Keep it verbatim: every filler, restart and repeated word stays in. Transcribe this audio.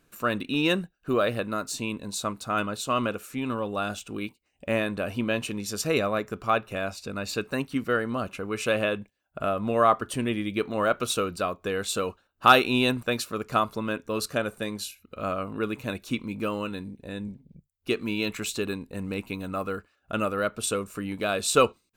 friend Ian, who I had not seen in some time. I saw him at a funeral last week, and uh, he mentioned, he says, hey, I like the podcast. And I said, thank you very much. I wish I had uh, more opportunity to get more episodes out there. So hi, Ian. Thanks for the compliment. Those kind of things uh, really kind of keep me going and, and get me interested in, in making another another episode for you guys. So